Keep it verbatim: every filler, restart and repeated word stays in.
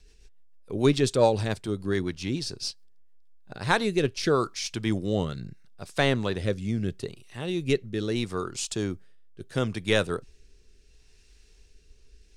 We just all have to agree with Jesus. Uh, how do you get a church to be one, a family to have unity? How do you get believers to, to come together?